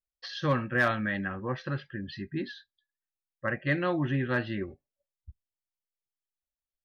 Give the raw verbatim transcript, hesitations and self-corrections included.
són realment els vostres principis, per què no us hi regiu?